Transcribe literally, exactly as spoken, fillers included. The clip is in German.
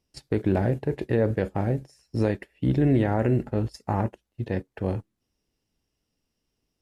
Dies begleitet er bereits seit vielen Jahren als Art Director.